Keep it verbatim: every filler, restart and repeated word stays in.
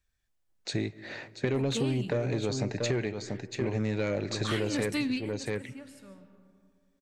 Sí, pero la Ok. subida es bastante chévere. Por lo general se suele Ay, lo hacer, estoy se suele viendo, es hacer, precioso.